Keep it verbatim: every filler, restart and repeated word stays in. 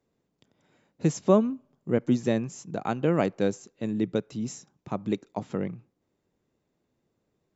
his firm represents the underwriters in Liberty's public offering